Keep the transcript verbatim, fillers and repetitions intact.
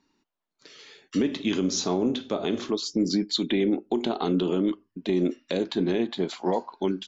Mit ihrem Sound beeinflussten sie zudem unter anderem den Alternative Rock und